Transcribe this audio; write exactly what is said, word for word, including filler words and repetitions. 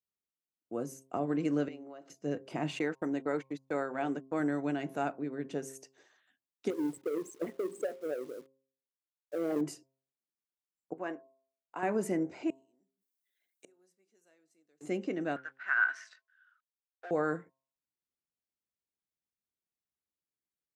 was already living with the cashier from the grocery store around the corner when I thought we were just getting space separated. And when I was in pain, it was because I was either thinking about the past or